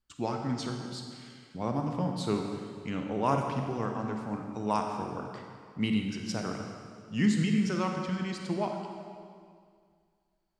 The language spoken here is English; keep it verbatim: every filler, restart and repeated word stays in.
Just walking in circles while I'm on the phone. So, you know, a lot of people are on their phone a lot for work, meetings, et cetera. Use meetings as opportunities to walk.